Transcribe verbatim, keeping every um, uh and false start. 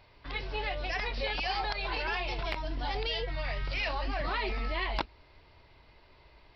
Send me. Ew, I'm not. Why is that?